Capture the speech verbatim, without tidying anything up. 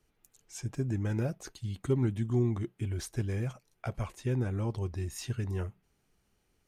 C'étaient des manates qui, comme le dugong et le stellaire, appartiennent à l'ordre des Siréniens.